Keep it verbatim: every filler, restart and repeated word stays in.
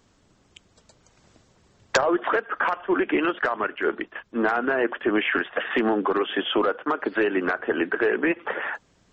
დავიწყებთ ქართული კინოს გამარჯვებით. ნანა ექვთიმიშვილის და სიმონ გროსის სურათმა გრძელი ნათელი დღეები